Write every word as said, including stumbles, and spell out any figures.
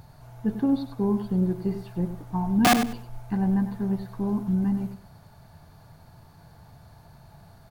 The two schools in the district are Munich Elementary School and Munich